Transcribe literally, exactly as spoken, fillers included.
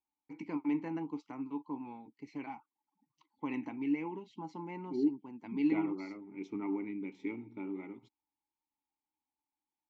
prácticamente andan costando como, ¿qué será? cuarenta mil euros más o menos, uh, cincuenta mil claro, euros. Claro, es una buena inversión, claro, claro.